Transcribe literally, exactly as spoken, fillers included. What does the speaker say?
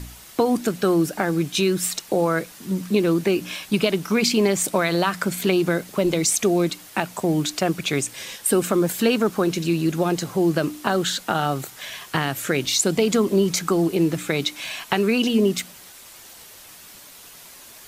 both of those are reduced, or, you know, they, you get a grittiness or a lack of flavour when they're stored at cold temperatures. So from a flavour point of view, you'd want to hold them out of uh, fridge. So they don't need to go in the fridge. And really you need to